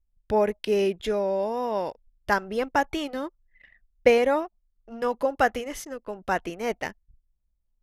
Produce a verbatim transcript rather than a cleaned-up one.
porque yo también patino, pero no con patines, sino con patineta.